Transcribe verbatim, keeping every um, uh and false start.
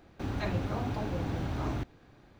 ไก่ก็โต